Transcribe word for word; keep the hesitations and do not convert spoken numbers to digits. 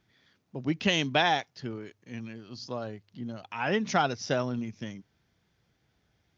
But we came back to it, and it was like, you know, I didn't try to sell anything.